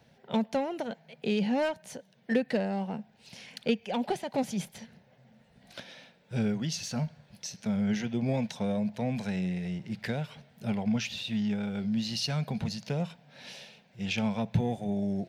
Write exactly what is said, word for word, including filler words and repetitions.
entendre et heurt le cœur. Et en quoi ça consiste ? euh, Oui, c'est ça. C'est un jeu de mots entre entendre et, et cœur. Alors moi, je suis euh, musicien, compositeur, et j'ai un rapport au,